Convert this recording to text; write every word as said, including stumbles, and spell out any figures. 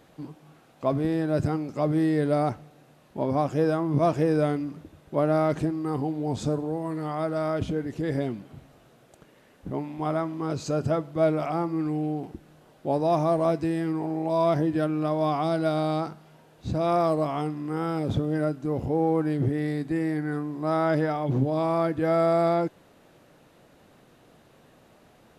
قبيلة قبيلة وفخذا فخذا، ولكنهم مصرون على شركهم. ثم لما استتب الأمن وظهر دين الله جل وعلا سارع الناس إلى الدخول في دين الله أفواجا.